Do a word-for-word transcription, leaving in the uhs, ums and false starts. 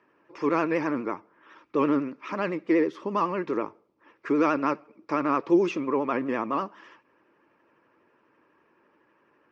불안해하는가? 또는 하나님께 소망을 두라. 그가 나타나 도우심으로 말미암아